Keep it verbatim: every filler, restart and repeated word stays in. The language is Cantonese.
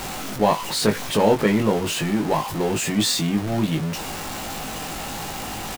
或食咗俾老鼠或老鼠屎污染。